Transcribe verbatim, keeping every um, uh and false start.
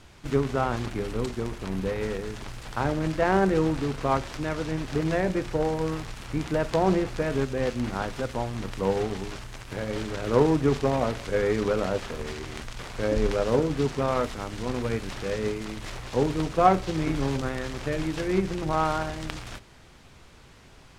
Josiah and killed old Joe Stone dead. I went down to old Joe Clark's, never been there before. He slept on his feather bed and I slept on the floor. Very well, old Joe Clark, very well I say. Very well, old Joe Clark, I'm going away to stay. Old Joe Clark's a mean old man, I'll tell you the reason why.